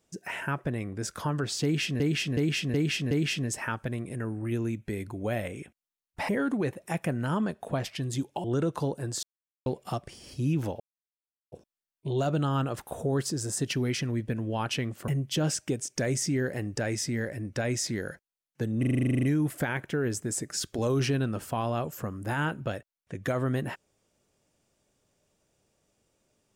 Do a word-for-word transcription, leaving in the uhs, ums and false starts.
happening. This conversation nation, nation, nation, nation is happening in a really big way. Paired with economic questions, you political and social upheaval. Lebanon, of course, is a situation we've been watching for and just gets dicier and dicier and dicier. The new factor is this explosion and the fallout from that, but the government